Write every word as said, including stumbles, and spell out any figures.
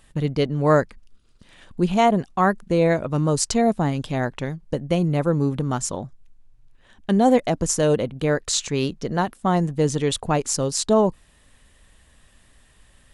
but it didn't work. We had an arc there of a most terrifying character, but they never moved a muscle. Another episode at Garrick Street did not find the visitors quite so stoical.